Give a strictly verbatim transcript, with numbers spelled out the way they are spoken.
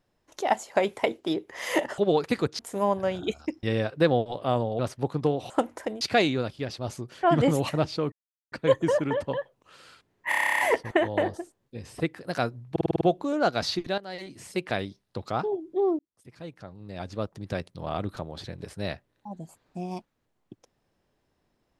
き足は痛いっていう。ほぼ結構ち都合のいい。いやいや、でも、あの、ます僕とほんとに。近いような気がします。今のおそうですか。話をお伺いすると。その、え、せかなんか、ぼ僕らが知らない世界とかうんうん。世界観ね、味わってみたいってのはあるかもしれんですね。そうですね。